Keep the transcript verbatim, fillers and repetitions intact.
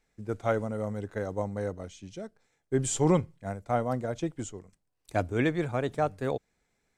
Bir de Tayvan'a ve Amerika'ya abanmaya başlayacak ve bir sorun. Yani Tayvan gerçek bir sorun. Ya böyle bir harekatta